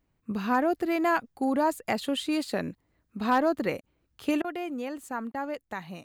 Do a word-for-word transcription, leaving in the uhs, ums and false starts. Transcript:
ᱵᱷᱟᱨᱚᱛ ᱨᱮᱱᱟᱜ kurash association Bharat ᱨᱮ ᱠᱷᱮᱞᱚᱸᱰ ᱮ ᱧᱮᱞ ᱥᱟᱢᱴᱟᱣ ᱮᱫ ᱛᱟᱦᱮᱸ ᱾